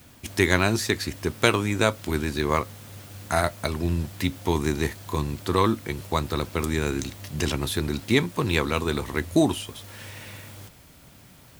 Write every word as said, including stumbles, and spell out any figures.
Existe ganancia, existe pérdida, puede llevar a algún tipo de descontrol en cuanto a la pérdida del, de la noción del tiempo, ni hablar de los recursos.